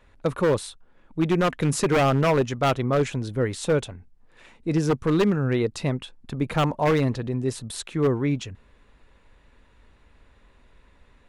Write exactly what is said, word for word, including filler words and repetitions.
Of course, we do not consider our knowledge about emotions very certain. It is a preliminary attempt to become oriented in this obscure region.